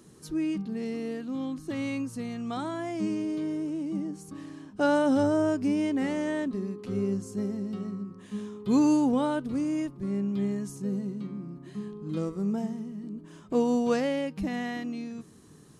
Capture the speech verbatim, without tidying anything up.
Sweet little things in my ears, a hugging and a kissing. Ooh, what we've been missing. Love a man, oh where can you